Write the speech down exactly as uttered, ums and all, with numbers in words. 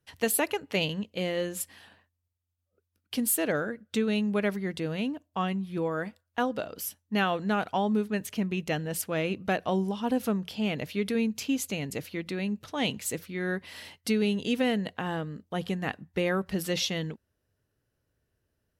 The second thing is consider doing whatever you're doing on your elbows. Now, not all movements can be done this way, but a lot of them can. If you're doing T-stands, if you're doing planks, if you're doing even um, like in that bear position,